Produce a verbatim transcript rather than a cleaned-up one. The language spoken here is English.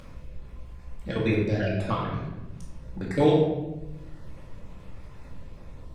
It'll be a better time. We cool?